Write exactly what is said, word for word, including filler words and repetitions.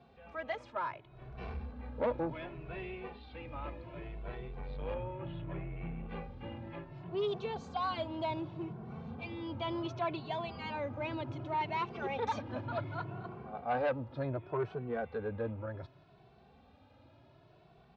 for this ride. Uh-oh. When they see my playmate so sweet. We just saw it, and then, and then we started yelling at our grandma to drive after it. I haven't seen a person yet that it didn't bring us.